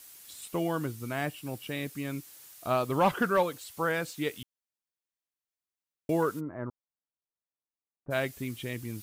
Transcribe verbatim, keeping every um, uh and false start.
Storm is the national champion. Uh, the Rock and Roll Express, yet Orton and tag team champions